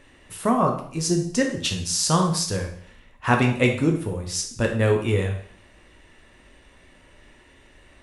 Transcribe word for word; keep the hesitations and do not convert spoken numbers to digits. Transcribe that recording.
Frog is a diligent songster, having a good voice but no ear.